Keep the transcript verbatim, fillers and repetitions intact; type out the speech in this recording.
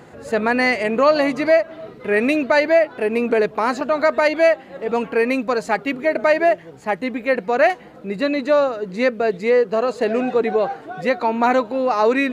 से माने enrol होइजिबे training पाइबे ट्रेनिंग बेले पाँच सौ टंका पाइबे एवं ट्रेनिंग पर सर्टिफिकेट पाइबे सर्टिफिकेट पर निज निज जी जी धर सेलून करिवो जे कमार को आउरी